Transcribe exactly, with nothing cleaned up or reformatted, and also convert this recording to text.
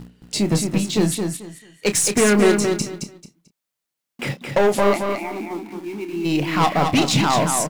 to the speeches, experiment over a community, how, a beach house